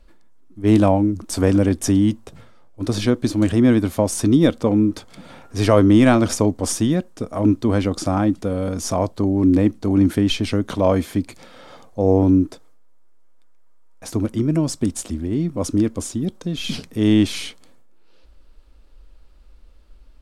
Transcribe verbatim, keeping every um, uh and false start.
wie lange, zu welcher Zeit. Und das ist etwas, was mich immer wieder fasziniert. Und es ist auch in mir eigentlich so passiert. Und du hast ja gesagt, äh, Saturn, Neptun im Fisch ist rückläufig. Und es tut mir immer noch ein bisschen weh. Was mir passiert ist, ist,